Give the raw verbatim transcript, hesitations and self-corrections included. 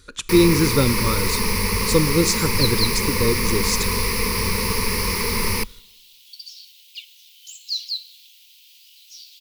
Such beings as vampires. Some of us have evidence that they exist.